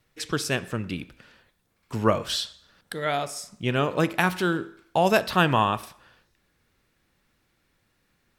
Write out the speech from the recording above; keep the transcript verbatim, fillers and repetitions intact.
percent from deep. Gross. Gross. You know, like after all that time off,